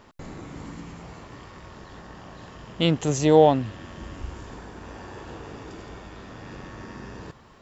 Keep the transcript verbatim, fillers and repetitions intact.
интел зион